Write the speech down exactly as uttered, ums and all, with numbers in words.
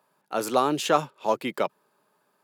Azlan Shah hockey cup